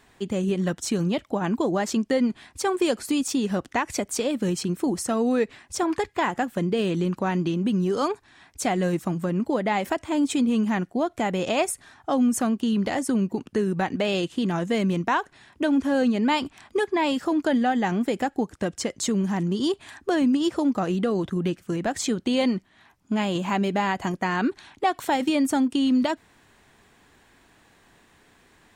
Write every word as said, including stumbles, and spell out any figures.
thể hiện lập trường nhất quán của Washington trong việc duy trì hợp tác chặt chẽ với chính phủ Seoul trong tất cả các vấn đề liên quan đến Bình Nhưỡng. Trả lời phỏng vấn của đài phát thanh truyền hình Hàn Quốc K B S, ông Song Kim đã dùng cụm từ bạn bè khi nói về miền Bắc, đồng thời nhấn mạnh nước này không cần lo lắng về các cuộc tập trận chung Hàn-Mỹ bởi Mỹ không có ý đồ thù địch với Bắc Triều Tiên. Ngày hai mươi ba tháng tám, đặc phái viên Song Kim đã